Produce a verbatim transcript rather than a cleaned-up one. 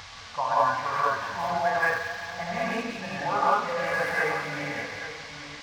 gone to church, all of it, and maybe even work in the faith community.